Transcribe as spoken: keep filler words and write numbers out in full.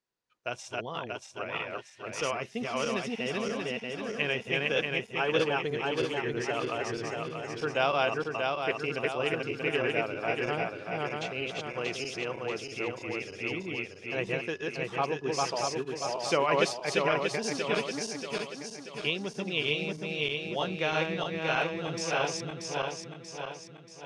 That's the line. That's the right. Line. And so I think yeah, he's going to fit in, and I think that and I was hoping I would figure this out. It turned out, I turned out, fifteen minutes later, he figured it out. I didn't change the place. The was guilty, and I think that it's probably solved. So I just, so I just game with me, game with me. One guy, one guy, himself, himself, himself.